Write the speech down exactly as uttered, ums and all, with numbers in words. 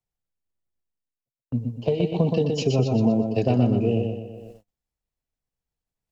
K 콘텐츠가 정말 대단한 게